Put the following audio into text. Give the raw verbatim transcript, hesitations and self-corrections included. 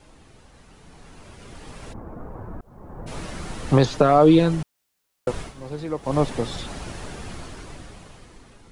Me estaba viendo, no sé si lo conozcas.